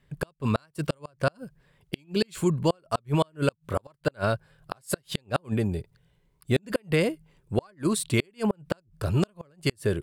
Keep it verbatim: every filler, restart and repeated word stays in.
Cup match తర్వాత English football అభిమానుల ప్రవర్తన అసహ్యంగా ఉండింది, ఎందుకంటే వాళ్ళు స్టేడియం అంతా గందరగోళం చేసారు.